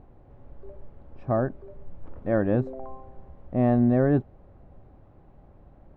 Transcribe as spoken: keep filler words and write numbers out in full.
chart. There it is. And there it is.